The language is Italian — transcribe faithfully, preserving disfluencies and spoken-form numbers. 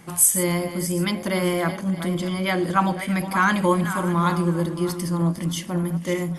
così, mentre appunto ingegneria, il ramo più meccanico o informatico per dirti sono principalmente